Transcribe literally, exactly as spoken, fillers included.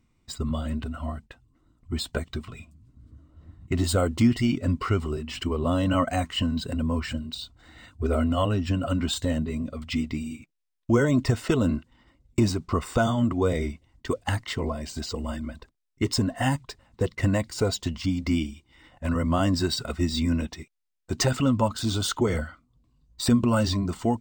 the mind and heart, respectively. It is our duty and privilege to align our actions and emotions with our knowledge and understanding of G D. Wearing tefillin is a profound way to actualize this alignment. It's an act that connects us to G D and reminds us of his unity. The tefillin boxes are square, symbolizing the four